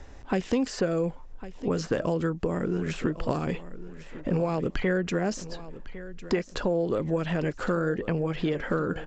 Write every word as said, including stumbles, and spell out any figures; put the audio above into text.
"I think so," was the elder brother's reply. And while the pair dressed, Dick told of what had occurred and what he had heard.